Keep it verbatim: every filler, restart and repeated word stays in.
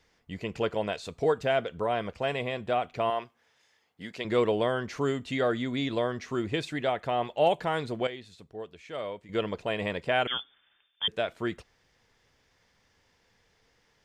You can click on that support tab at brian mcclanahan dot com. You can go to Learn True, T R U E, learn true history dot com. All kinds of ways to support the show. If you go to McClanahan Academy, get that free.